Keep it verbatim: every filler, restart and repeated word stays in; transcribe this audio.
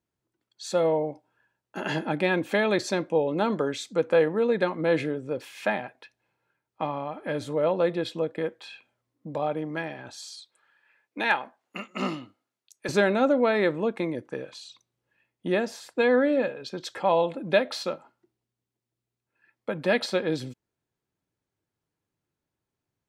So again, fairly simple numbers, but they really don't measure the fat uh, as well. They just look at body mass. Now, is there another way of looking at this? Yes, there is. It's called DEXA. But DEXA is